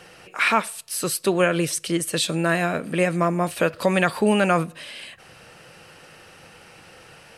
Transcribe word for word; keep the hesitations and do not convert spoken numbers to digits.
haft så stora livskriser som när jag blev mamma, för att kombinationen av